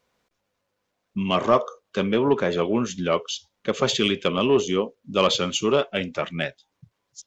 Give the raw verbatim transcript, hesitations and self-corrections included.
Marroc també bloqueja alguns llocs que faciliten l'elusió de la censura a Internet.